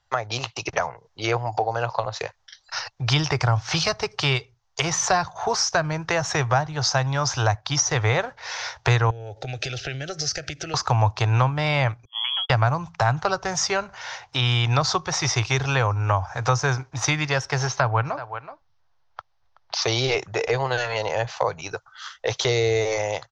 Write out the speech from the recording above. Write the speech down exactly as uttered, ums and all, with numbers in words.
llama Guilty Crown y es un poco menos conocida. Guilty Crown, fíjate que esa justamente hace varios años la quise ver, pero como que los primeros dos capítulos como que no me llamaron tanto la atención y no supe si seguirle o no. Entonces, ¿sí dirías que ese está bueno? ¿Está bueno? Sí, es uno de mis animes favoritos. Es que